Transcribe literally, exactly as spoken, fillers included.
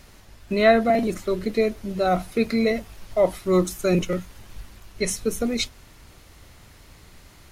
Nearby is located the Frickley Off-Road Centre, a specialist